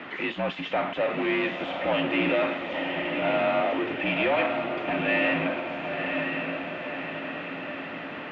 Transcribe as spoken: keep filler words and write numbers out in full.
It's nicely stamped up with the supply and dealer, uh, with the P D I, and then